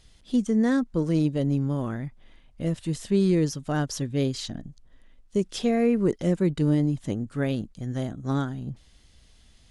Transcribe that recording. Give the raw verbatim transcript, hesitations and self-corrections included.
He did not believe anymore, after three years of observation, that Carrie would ever do anything great in that line.